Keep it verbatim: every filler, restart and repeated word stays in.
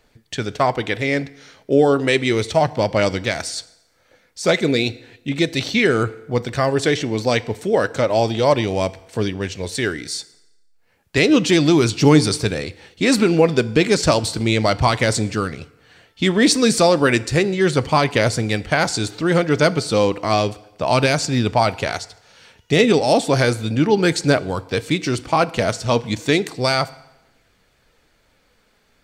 to the topic at hand, or maybe it was talked about by other guests. Secondly, you get to hear what the conversation was like before I cut all the audio up for the original series. Daniel J. Lewis joins us today. He has been one of the biggest helps to me in my podcasting journey. He recently celebrated ten years of podcasting and passed his three hundredth episode of The Audacity to Podcast. Daniel also has the Noodle Mix Network that features podcasts to help you think, laugh,